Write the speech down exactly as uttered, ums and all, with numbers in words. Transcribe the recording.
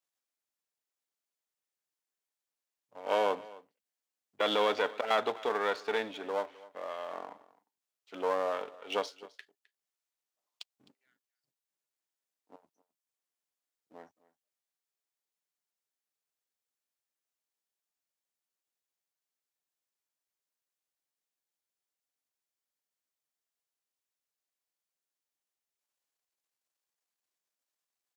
اه، ده اللي هو زي بتاع دكتور سترينج اللي هو في آه، في اللي هو جاستس.